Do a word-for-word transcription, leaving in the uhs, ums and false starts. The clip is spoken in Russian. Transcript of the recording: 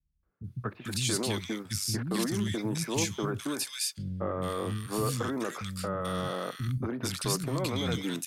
Практически, ну, из, из руин, из ничего превратилась э, в рынок э, зрительского кино номер один.